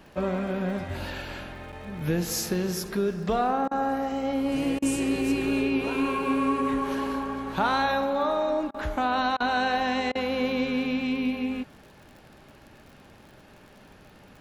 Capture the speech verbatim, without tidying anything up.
This is goodbye. I won't cry.